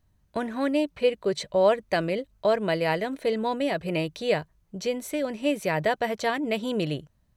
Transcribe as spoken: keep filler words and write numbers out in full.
उन्होंने फिर कुछ और तमिल और मलयालम फिल्मों में अभिनय किया जिनसे उन्हें ज्यादा पहचान नहीं मिली।